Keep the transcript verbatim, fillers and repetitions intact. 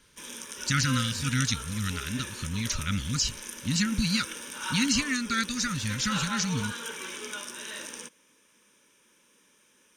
加上呢喝点酒又是男的，很容易扯来毛气。年轻人不一样，年轻人大家都上学，上学的时候我们